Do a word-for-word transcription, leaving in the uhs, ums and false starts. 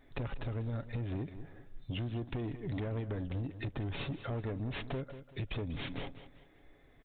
Terterien aisé, Giuseppe Garibaldi était aussi organiste et pianiste.